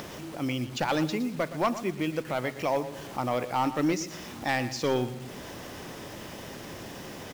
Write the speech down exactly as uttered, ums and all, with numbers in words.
I mean, challenging, but once we build the private cloud on our on-premise, and so